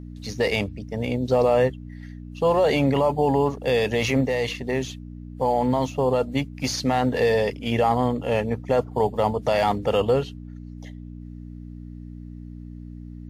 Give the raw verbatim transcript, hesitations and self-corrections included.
gizli M P T-ni imzalayır. Sonra inqilab olur, e, rejim dəyişilir və ondan sonra bir qismən e, İranın e, nükleer programı dayandırılır.